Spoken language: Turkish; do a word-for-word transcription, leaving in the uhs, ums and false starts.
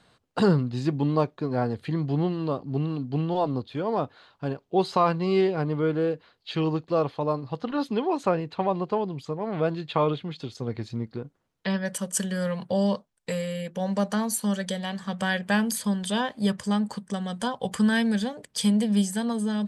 Dizi bunun hakkında, yani film bununla bunun bunu anlatıyor ama hani o sahneyi, hani böyle çığlıklar falan, hatırlıyorsun değil mi o sahneyi? Tam anlatamadım sana ama bence çağrışmıştır sana kesinlikle. Evet, hatırlıyorum. O e, bombadan sonra gelen haberden sonra yapılan kutlamada Oppenheimer'ın kendi vicdan azabı